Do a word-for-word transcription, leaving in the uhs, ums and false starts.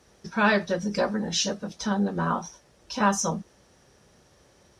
Deprived of the governorship of Teignmouth Castle.